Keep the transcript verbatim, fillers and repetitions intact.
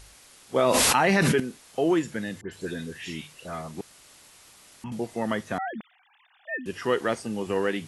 Well, I had been always been interested in the Sheik. Um, before my time, Detroit wrestling was already